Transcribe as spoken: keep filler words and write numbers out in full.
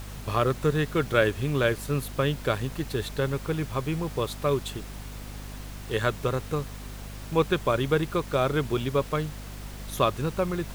ଭାରତରେ ଏକ driving licence ପାଇଁ କାହିଁକି ଚେଷ୍ଟା ନକଲି ଭାବି ମୁଁ ପସ୍ତାଉଛି। ଏହାଦ୍ୱାରା ତ ମୋତେ ପାରିବାରିକ କାର୍‌ରେ ବୁଲିବା ପାଇଁ ସ୍ୱାଧୀନତା ମିଳିଥାନ୍ତା।